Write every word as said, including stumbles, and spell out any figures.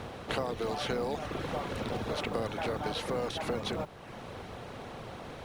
Cardell's Hill, just about to jump his first fencing.